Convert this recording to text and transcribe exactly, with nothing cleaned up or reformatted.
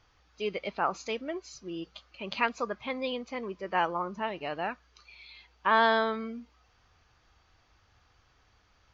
do the if-else statements. We can cancel the pending intent. We did that a long time ago, though. Um,